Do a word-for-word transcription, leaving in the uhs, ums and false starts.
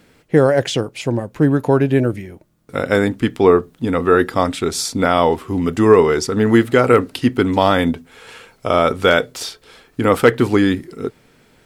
Here are excerpts from our pre-recorded interview. I think people are, you know, very conscious now of who Maduro is. I mean, we've got to keep in mind uh, that, you know, effectively uh,